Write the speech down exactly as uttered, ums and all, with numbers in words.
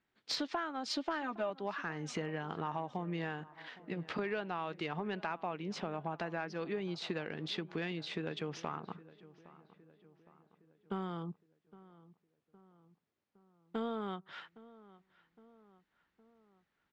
吃饭呢？吃饭要不要多喊一些人？然后后面也会热闹一点。后面打保龄球的话，大家就愿意去的人去，不愿意去的就算了。嗯嗯嗯嗯嗯。